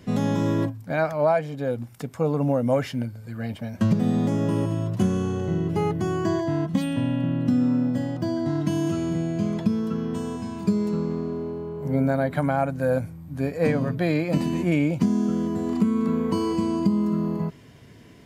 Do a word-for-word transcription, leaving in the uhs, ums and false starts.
And it allows you to, to put a little more emotion into the arrangement. And then I come out of the, the A over B into the E.